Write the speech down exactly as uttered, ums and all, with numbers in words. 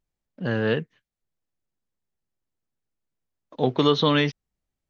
Evet. Okula sonra hiç